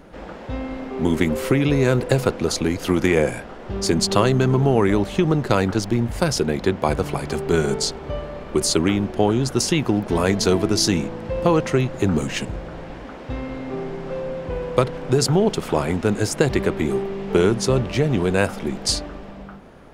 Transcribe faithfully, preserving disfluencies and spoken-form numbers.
moving freely and effortlessly through the air. Since time immemorial, humankind has been fascinated by the flight of birds. With serene poise, the seagull glides over the sea, poetry in motion. But there's more to flying than aesthetic appeal. Birds are genuine athletes.